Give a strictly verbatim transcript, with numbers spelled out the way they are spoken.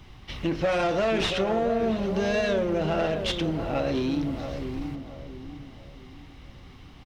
And farther strong their hearts to hide.